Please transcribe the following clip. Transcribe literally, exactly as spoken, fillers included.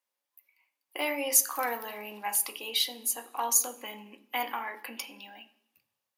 Various corollary investigations have also been and are continuing.